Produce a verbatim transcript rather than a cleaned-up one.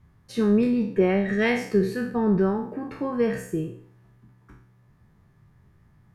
militaire reste cependant controversée.